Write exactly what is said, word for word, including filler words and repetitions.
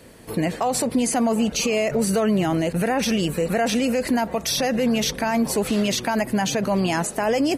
Osób niesamowicie uzdolnionych, wrażliwych, wrażliwych na potrzeby mieszkańców i mieszkanek naszego miasta, ale nie